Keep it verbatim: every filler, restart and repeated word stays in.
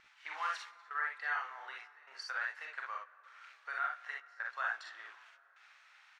He wants me to write down only things that I think about, but not things I plan to do.